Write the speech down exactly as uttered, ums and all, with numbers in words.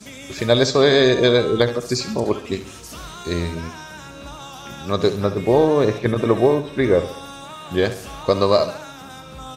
Al final eso es el agnosticismo, porque eh, no, te, no te puedo, es que no te lo puedo explicar, ¿ya? Cuando va,